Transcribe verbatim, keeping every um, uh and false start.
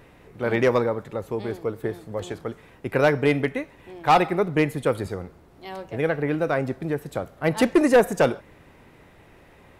ఇట్లా రెడీ అవ్వాలి కాబట్టి ఇట్లా సోప్ వేసుకోవాలి, ఫేస్ వాష్ చేసుకోవాలి, ఇక్కడ దాకా బ్రెయిన్ పెట్టి కార్ ఎక్కిన తర్వాత బ్రెయిన్ స్విచ్ ఆఫ్ చేసేవాడిని. ఎందుకంటే అక్కడికి వెళ్ళిన తర్వాత ఆయన చెప్పింది చేస్తే చాలు, ఆయన చెప్పింది చేస్తే చాలు.